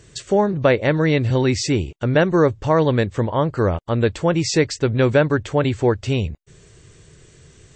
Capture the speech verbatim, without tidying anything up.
formed by Emrian Halisi, a Member of Parliament from Ankara, on twenty-sixth of November twenty fourteen.